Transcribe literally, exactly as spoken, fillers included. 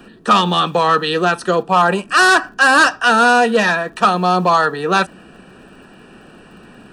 Come on, Barbie, let's go party. Ah, ah, ah, yeah. Come on, Barbie, let's...